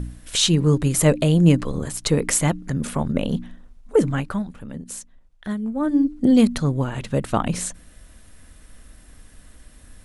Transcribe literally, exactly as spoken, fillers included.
if she will be so amiable as to accept them from me, with my compliments, and one little word of advice.